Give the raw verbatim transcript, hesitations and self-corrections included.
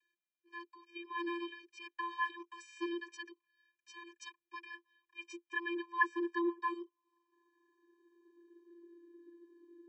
నాకు విమానాలు ఇచ్చే ఆహారం అస్సలు నచ్చదు. చాలా చప్పగా విచిత్రమైన వాసనతో ఉంటాయి.